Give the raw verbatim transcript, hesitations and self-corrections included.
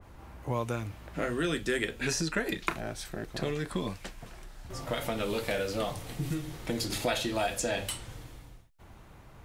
Well done. I really dig it. This is great. Yeah, that's very cool. Totally cool. It's quite fun to look at as well. Thanks to the flashy lights, eh?